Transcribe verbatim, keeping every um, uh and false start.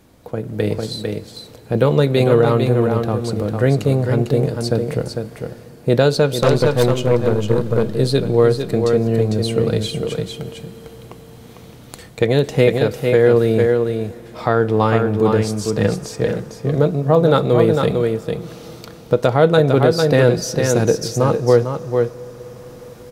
quite base. Quite base. I don't like being around like being him when he talks about drinking, hunting, et cetera. He does have some potential, but is it worth continuing this relationship? Okay, I'm going to take a fairly hard-line Buddhist stance here. Probably not in the way you think. But the hardline Buddhist stance is that it's not worth